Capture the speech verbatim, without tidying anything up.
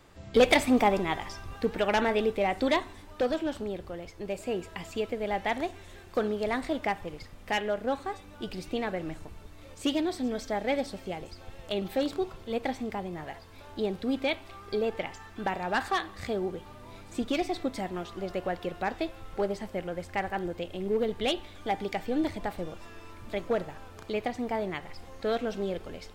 Letras encadenadas, tu programa de literatura, todos los miércoles de seis a siete de la tarde con Miguel Ángel Cáceres, Carlos Rojas y Cristina Bermejo. Síguenos en nuestras redes sociales, en Facebook Letras Encadenadas y en Twitter letras barra baja gv. Si quieres escucharnos desde cualquier parte, puedes hacerlo descargándote en Google Play la aplicación de Getafe Voz. Recuerda, Letras Encadenadas, todos los miércoles